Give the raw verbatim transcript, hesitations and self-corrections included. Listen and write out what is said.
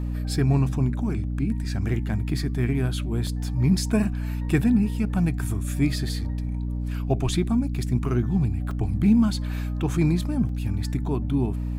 σε μονοφωνικό ελ πι της αμερικανικής εταιρείας Westminster και δεν έχει επανεκδοθεί σε σι ντι. Όπως είπαμε και στην προηγούμενη εκπομπή μας, το φηνισμένο πιανιστικό ντουο